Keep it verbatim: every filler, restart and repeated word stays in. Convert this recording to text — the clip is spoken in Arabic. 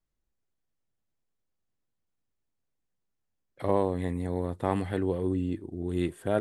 اه يعني هو طعمه حلو قوي وفعلا